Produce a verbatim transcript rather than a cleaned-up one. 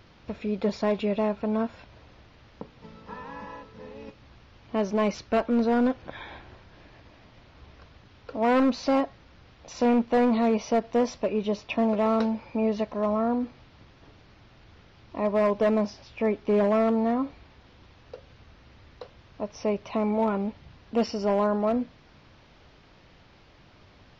if you decide you'd have enough. Has nice buttons on it. Alarm set, same thing how you set this, but you just turn it on, music or alarm. I will demonstrate the alarm now. Let's say time one. This is alarm one.